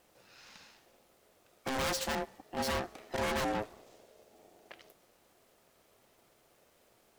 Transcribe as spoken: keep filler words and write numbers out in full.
The last one was a